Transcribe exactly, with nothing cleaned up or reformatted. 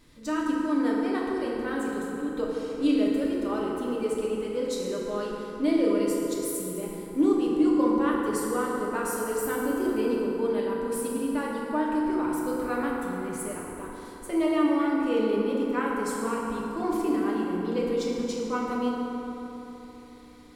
Giati con velature in transito su tutto il territorio, timide schiarite del cielo poi nelle ore successive. Nubi più compatte su alto e basso versante tirrenico con la possibilità di qualche piovasco tra mattina e serata. Segnaliamo anche le nevicate su Alpi confinali del milletrecentocinquanta